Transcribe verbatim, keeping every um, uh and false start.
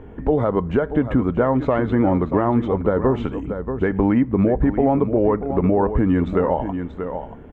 People have objected to the downsizing on the grounds of diversity. They believe the more people on the board, the more opinions there are.